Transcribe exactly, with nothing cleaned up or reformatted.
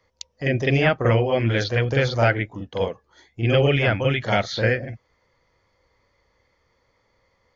En tenia prou amb les deutes d'agricultor i no volia embolicar-se